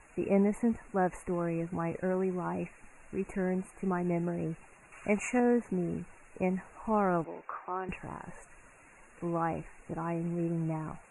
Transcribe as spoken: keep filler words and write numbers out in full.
The innocent love story of my early life returns to my memory and shows me in horrible contrast the life that I am leading now.